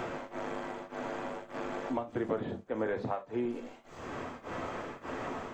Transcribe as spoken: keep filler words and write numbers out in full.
मंत्रिपरिषद के मेरे साथी,